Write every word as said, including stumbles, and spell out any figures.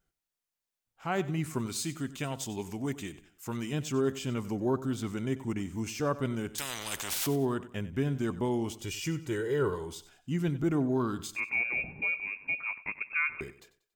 Hide me from the secret counsel of the wicked, from the insurrection of the workers of iniquity, who sharpen their tongue like a sword and bend their bows to shoot their arrows, even bitter words.